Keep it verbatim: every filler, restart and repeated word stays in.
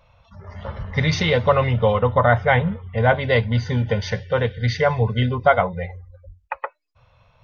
Krisi ekonomiko orokorraz gain, hedabideek bizi duten sektore krisian murgilduta gaude.